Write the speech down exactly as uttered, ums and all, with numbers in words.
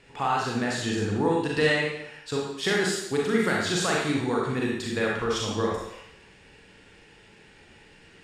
positive messages in the world today. So share this with three friends just like you who are committed to their personal growth.